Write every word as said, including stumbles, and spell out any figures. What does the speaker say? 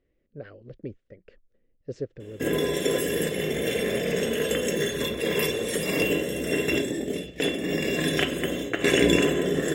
Now, let me think, as if there were...